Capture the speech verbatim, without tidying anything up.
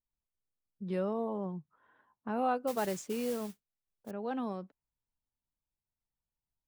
Yo hago algo parecido, pero bueno,